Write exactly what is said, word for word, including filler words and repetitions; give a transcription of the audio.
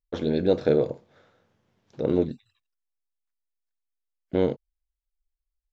Je l'aimais bien Trevor. Dans le movie. Hmm.